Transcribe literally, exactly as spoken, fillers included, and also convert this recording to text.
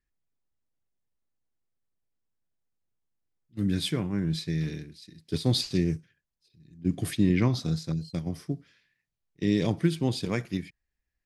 Oui, bien sûr, oui, mais c'est, c'est- de toute façon, c'est c'est- de confiner les gens, ça, ça, ça rend fou. Et en plus, bon, c'est vrai que les